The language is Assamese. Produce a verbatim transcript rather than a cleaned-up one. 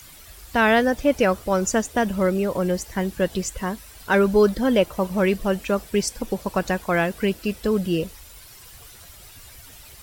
তাৰানাথে তেওঁক পঞ্চাছটা ধৰ্মীয় অনুষ্ঠান প্ৰতিষ্ঠা আৰু বৌদ্ধ লেখক হৰিভদ্ৰক পৃষ্ঠপোষকতা কৰাৰ কৃতিত্বও দিয়ে।